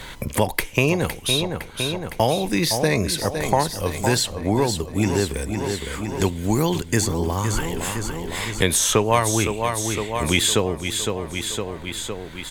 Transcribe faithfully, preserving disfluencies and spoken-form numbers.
Volcanoes, volcanoes, all these all things these are things part of things this part world that we live in. The world is alive, and so are we. And we so, we so, we so, we so, we so.